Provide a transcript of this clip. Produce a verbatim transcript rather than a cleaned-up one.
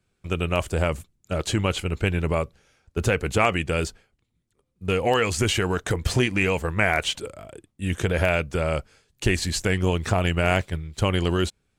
than enough to have uh, too much of an opinion about the type of job he does. The Orioles this year were completely overmatched. Uh, you could have had uh, Casey Stengel and Connie Mack and Tony La Russa.